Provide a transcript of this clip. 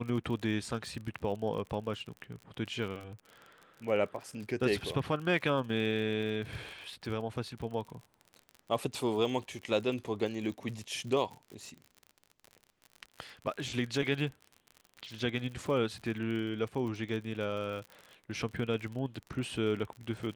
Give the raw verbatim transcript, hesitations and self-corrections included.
on est autour des cinq six buts par, mois, euh, par match, donc euh, pour te dire... Euh... Voilà, personne que t'es, quoi. C'est pas fan le mec, hein, mais c'était vraiment facile pour moi, quoi. En fait, il faut vraiment que tu te la donnes pour gagner le Quidditch d'or aussi. Bah, je l'ai déjà gagné. Je l'ai déjà gagné une fois, c'était la fois où j'ai gagné la... le championnat du monde plus euh, la coupe de feu.